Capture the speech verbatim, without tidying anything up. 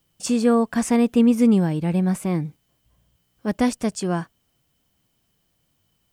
日常を重ねて見ずにはいられません。私たちは